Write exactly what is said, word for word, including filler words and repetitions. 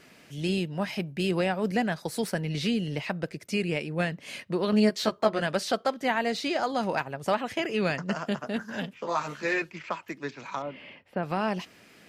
لمحبي ويعود لنا خصوصا الجيل اللي حبك كتير يا إيوان بأغنية شطبنا، بس شطبتي على شيء الله أعلم. صباح الخير إيوان. صباح الخير، كيف صحتك؟ ماشي الحال؟ صباح